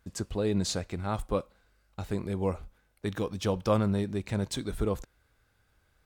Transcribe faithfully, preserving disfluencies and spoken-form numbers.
to play in the second half, but I think they were they'd got the job done and they, they kind of took the foot off.